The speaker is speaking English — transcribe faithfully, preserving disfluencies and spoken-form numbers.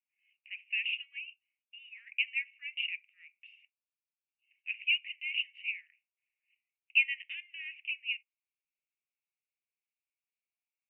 professionally, or in their friendship groups. A few conditions here. In an unmasking the